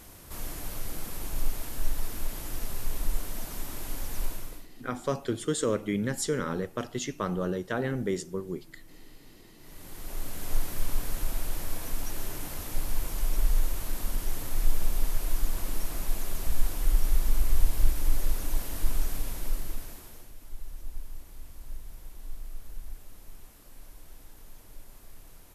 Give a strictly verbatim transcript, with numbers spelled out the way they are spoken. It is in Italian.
Ha fatto il suo esordio in Nazionale partecipando alla Italian Baseball Week.